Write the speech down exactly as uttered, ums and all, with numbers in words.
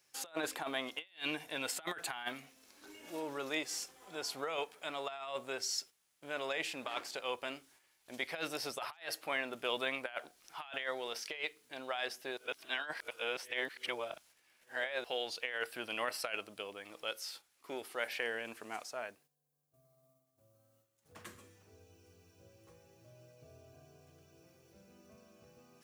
sun is coming in in the summertime, we'll release this rope and allow this ventilation box to open. And because this is the highest point in the building, that hot air will escape and rise through the thinner It pulls air through the north side of the building that lets cool, fresh air in from outside.